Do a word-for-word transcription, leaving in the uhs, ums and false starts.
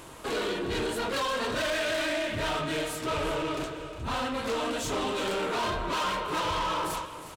Good news, I'm gonna lay down this load. I'm gonna shoulder up my cross.